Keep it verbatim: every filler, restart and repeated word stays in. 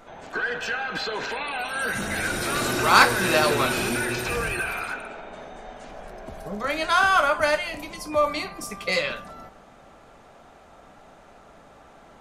Great job so far. Rock through that one. Well, bring it on. I'm ready. Give me some more mutants to kill.